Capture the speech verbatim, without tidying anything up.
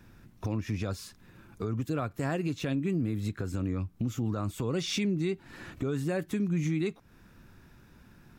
konuşacağız. Örgüt Irak'ta her geçen gün mevzi kazanıyor. Musul'dan sonra şimdi gözler tüm gücüyle